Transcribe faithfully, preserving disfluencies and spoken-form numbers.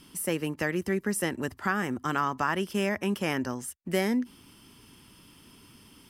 saving thirty-three percent with Prime on all body care and candles. Then